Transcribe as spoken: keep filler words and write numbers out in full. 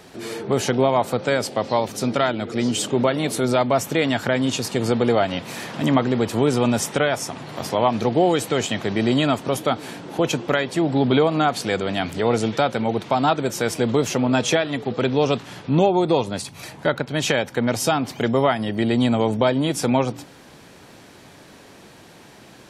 Бывший глава эф тэ эс попал в центральную клиническую больницу из-за обострения хронических заболеваний. Они могли быть вызваны стрессом. По словам другого источника, Беленинов просто хочет пройти углубленное обследование. Его результаты могут понадобиться, если бывшему начальнику предложат новую должность. Как отмечает «Коммерсант», пребывание Беленинова в больнице может